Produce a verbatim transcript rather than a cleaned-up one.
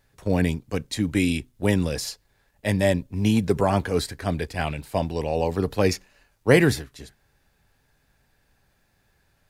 pointing, but to be winless and then need the Broncos to come to town and fumble it all over the place. Raiders are just